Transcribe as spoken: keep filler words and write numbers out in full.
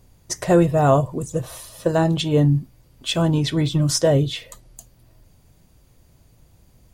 is coeval with the Falangian Chinese regional stage.